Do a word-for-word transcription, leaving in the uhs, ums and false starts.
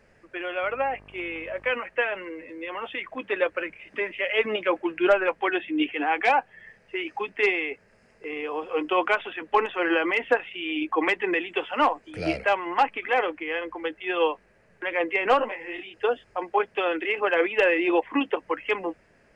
pero la verdad es que acá no están, digamos, no se discute la preexistencia étnica o cultural de los pueblos indígenas. Acá se discute, eh, o, o en todo caso se pone sobre la mesa si cometen delitos o no. Claro. Y está más que claro que han cometido una cantidad enorme de delitos, han puesto en riesgo la vida de Diego Frutos, por ejemplo,